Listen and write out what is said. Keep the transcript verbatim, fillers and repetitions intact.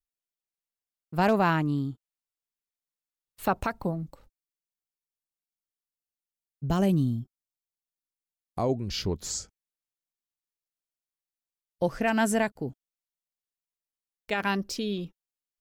Varování. Verpackung. Balení. Augenschutz. Ochrana zraku. Garantie.